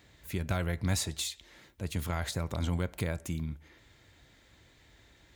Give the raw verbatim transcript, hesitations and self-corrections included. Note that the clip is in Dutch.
via direct message, dat je een vraag stelt aan zo'n webcare team.